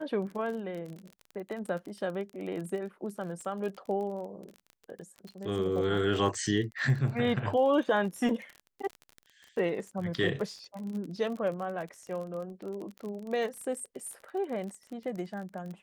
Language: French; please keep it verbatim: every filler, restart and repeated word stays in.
je vois les certaines affiches avec les elfes où ça me semble trop, heu, je vais dire comment? Heu, gentil. Oui, trop gentil. C'est ça me fait pas OK. j'aime j'aime vraiment l'action dans tout tout mais c'est c'est Friends, si j'ai déjà entendu.